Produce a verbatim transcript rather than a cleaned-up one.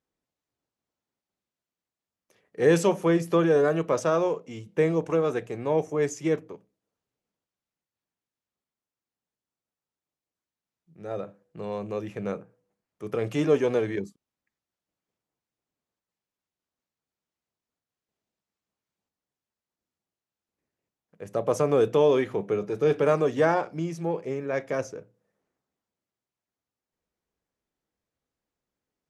Eso fue historia del año pasado y tengo pruebas de que no fue cierto. Nada, no, no dije nada. Tú tranquilo, yo nervioso. Está pasando de todo, hijo, pero te estoy esperando ya mismo en la casa.